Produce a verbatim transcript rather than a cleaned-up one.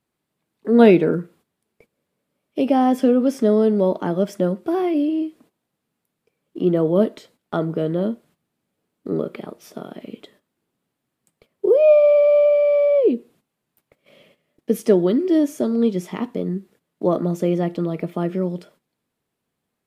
Later. Hey guys, heard it was snowing. Well, I love snow. Bye. You know what? I'm gonna look outside. Whee! But still, when does suddenly just happen? What, Marseille's acting like a five-year-old?